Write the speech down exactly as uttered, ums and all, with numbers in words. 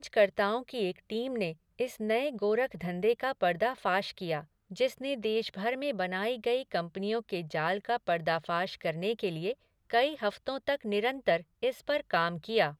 जाँचकर्ताओं की एक टीम ने इस नए गोरखधंधे का पर्दाफाश किया, जिसने देश भर में बनाई गई कंपनियों के जाल का पर्दाफाश करने के लिए कई हफ्तों तक निरंतर इस पर काम किया।